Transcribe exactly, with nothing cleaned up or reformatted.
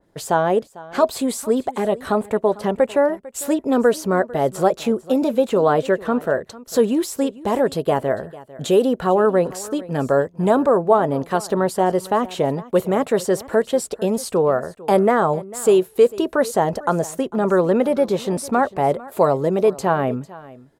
side helps you sleep at a comfortable temperature. Sleep Number smart beds let you individualize your comfort, so you sleep better together. J D Power ranks Sleep Number number one in customer satisfaction with mattresses purchased in-store. And now, save fifty percent on the Sleep Number limited edition smart bed for a limited time.